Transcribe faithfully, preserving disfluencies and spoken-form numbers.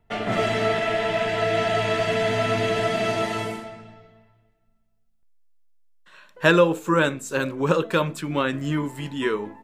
Hello friends and welcome to my new video.